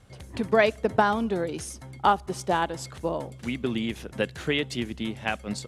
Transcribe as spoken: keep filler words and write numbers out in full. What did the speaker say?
to break the boundaries of the status quo. We believe that creativity happens